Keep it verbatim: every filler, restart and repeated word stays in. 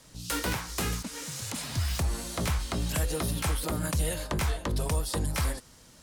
Тратил все чувства на тех, кто вовсе не ценит.